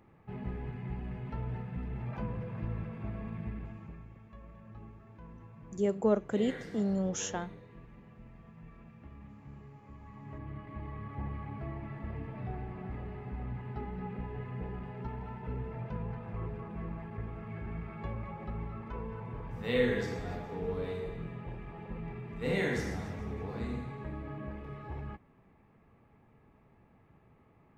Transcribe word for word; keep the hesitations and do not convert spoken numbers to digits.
Егор Крид и Нюша. There's my boy. There's my